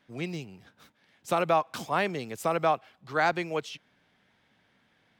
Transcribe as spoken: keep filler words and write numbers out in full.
winning. It's not about climbing. It's not about grabbing what's